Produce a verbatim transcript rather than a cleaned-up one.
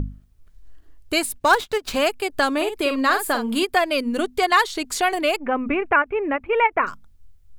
તે સ્પષ્ટ છે કે તમે તેમના સંગીત અને નૃત્યના શિક્ષણને ગંભીરતાથી નથી લેતા.